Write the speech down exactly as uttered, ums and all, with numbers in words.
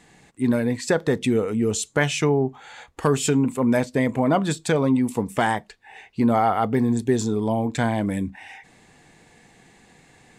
you know, and accept that you're, you're a special person from that standpoint. I'm just telling you from fact. You know, I, I've been in this business a long time, and